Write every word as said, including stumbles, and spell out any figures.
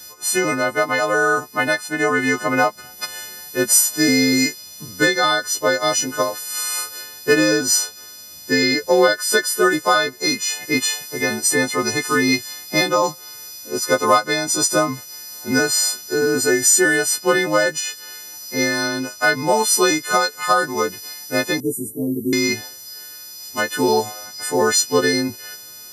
Soon I've got my other, my next video review coming up. It's the Big Ox by Ossinkopf. It is the O X six thirty-five H. H, again, stands for the hickory handle. It's got the rot band system, and this is a serious splitting wedge. And I mostly cut hardwood, and I think this is going to be my tool for splitting